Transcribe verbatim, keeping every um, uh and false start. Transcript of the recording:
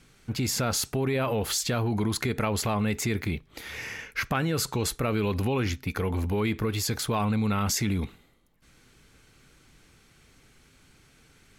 sa sporia o vzťahu k ruskej pravoslávnej cirkvi. Španielsko spravilo dôležitý krok v boji proti sexuálnemu násiliu.